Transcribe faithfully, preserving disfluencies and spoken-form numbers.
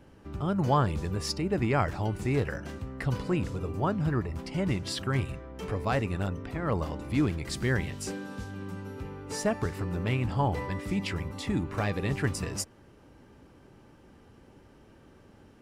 Unwind in the state-of-the-art home theater, complete with a one hundred ten inch screen, providing an unparalleled viewing experience. Separate from the main home and featuring two private entrances.